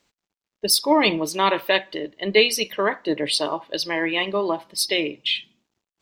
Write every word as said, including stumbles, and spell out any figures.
The scoring was not affected, and Daisy corrected herself as Mariango left the stage.